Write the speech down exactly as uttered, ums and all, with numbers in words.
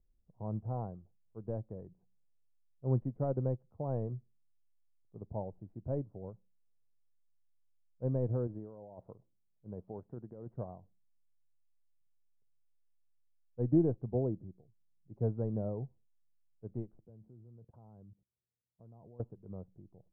on time for decades. And when she tried to make a claim for the policy she paid for, they made her a zero offer, and they forced her to go to trial. They do this to bully people because they know that the expenses and the time are not worth it to most people.